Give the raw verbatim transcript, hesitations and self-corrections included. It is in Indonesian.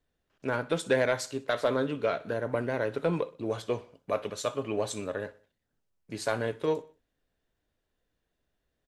Nah, terus daerah sekitar sana juga, daerah bandara itu kan be- luas tuh, Batu Besar tuh luas sebenarnya. Di sana itu